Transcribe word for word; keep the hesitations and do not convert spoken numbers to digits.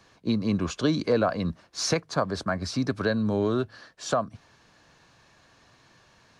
en industri eller en sektor, hvis man kan sige det på den måde, som